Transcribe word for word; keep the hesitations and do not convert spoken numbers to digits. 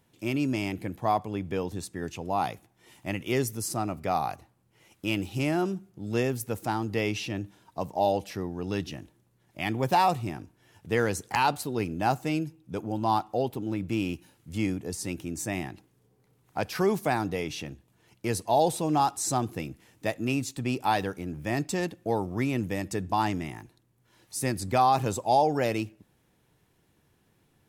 any man can properly build his spiritual life, and it is the Son of God. In him lives the foundation of all true religion. And without him, there is absolutely nothing that will not ultimately be viewed as sinking sand. A true foundation is also not something that needs to be either invented or reinvented by man, since God has already